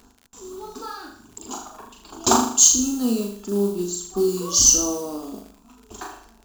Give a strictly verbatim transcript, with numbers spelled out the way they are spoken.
включи на ютубе вспыша